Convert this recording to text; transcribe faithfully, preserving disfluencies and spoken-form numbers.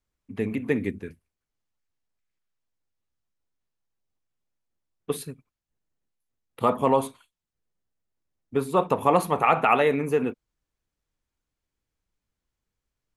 جدا جدا جدا. بص، طيب خلاص. بالظبط، طب خلاص، ما تعدي عليا ننزل.